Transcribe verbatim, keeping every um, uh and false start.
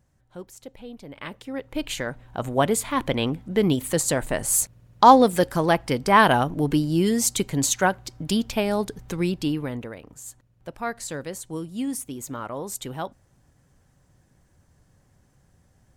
hopes to paint an accurate picture of what is happening beneath the surface. All of the collected data will be used to construct detailed three D renderings. The Park Service will use these models to help